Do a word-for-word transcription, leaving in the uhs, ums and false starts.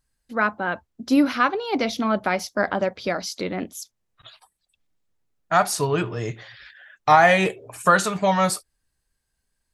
wrap up, do you have any additional advice for other P R students? Absolutely. I, first and foremost,